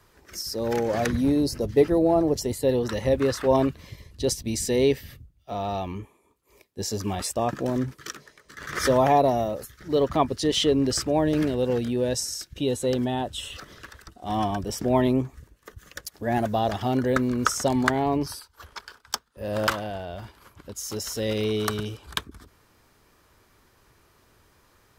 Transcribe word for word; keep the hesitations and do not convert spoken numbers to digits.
So I used the bigger one, which they said it was the heaviest one, just to be safe. Um, this is my stock one. So I had a little competition this morning, a little U S P S A match uh, this morning. Ran about a hundred and some rounds. Uh, let's just say